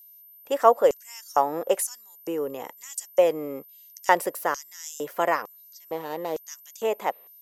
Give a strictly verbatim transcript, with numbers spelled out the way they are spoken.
ที่เขาเผยแพร่ของ Exxon Mobil เนี่ยน่าจะเป็นการศึกษาในฝรั่งใช่ไหมคะในต่างประเทศแถบ